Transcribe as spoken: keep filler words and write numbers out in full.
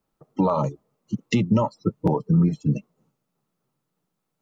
Bligh, he did not support a mutiny.